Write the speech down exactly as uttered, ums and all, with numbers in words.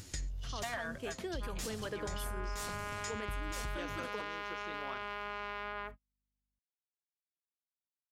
好传给各种规模的公司。我们今天分析的